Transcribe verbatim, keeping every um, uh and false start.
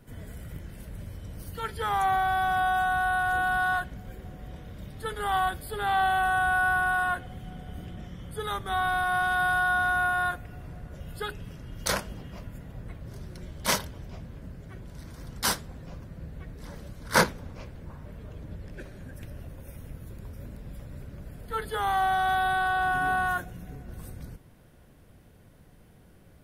Kerjaan! Jenderal Selat! Selamat! Set! Kerjaan!